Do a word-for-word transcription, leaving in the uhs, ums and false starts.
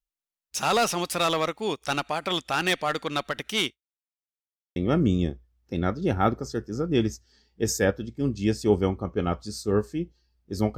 చాలా సంవత్సరాల వరకు తన పాటలు తానే పాడుకున్నప్పటికీ Tenho a minha. Tem nada de errado com a certeza deles. Exceto de que um dia, se houver um campeonato de surf, eles vão